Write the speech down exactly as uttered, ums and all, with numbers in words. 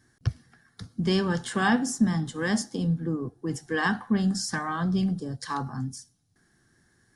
They were tribesmen dressed in blue, with black rings surrounding their turbans.